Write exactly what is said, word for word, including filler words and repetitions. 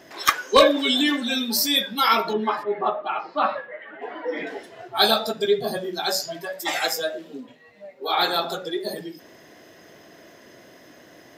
ونوليو للمسيد نعرضوا المحفوظات تاع الصح على قدر أهل العزم تأتي العزائم وعلى قدر أهل